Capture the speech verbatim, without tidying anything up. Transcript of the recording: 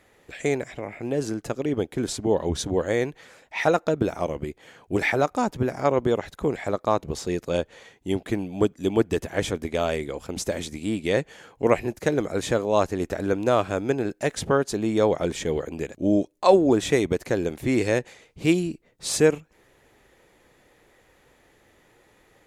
الحين احنا راح ننزل تقريبا كل اسبوع او اسبوعين حلقة بالعربي، والحلقات بالعربي راح تكون حلقات بسيطة يمكن مد لمدة عشر دقائق او خمسة عشر دقيقة، وراح نتكلم على الشغلات اللي تعلمناها من الاكسبرتس اللي يو على الشو عندنا. واول شيء بتكلم فيها هي سر